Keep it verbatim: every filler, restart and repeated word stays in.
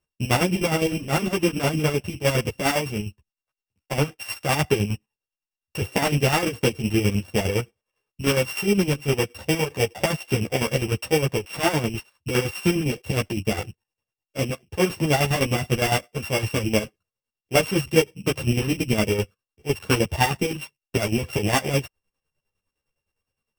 ninety-nine, nine hundred ninety-nine people out of a thousand aren't stopping to find out if they can do any better. They're assuming it's a rhetorical question or a rhetorical challenge. They're assuming it can't be done. And personally, I had enough of that, and so I said, look, let's just get the community together. Let's create a package that looks a lot like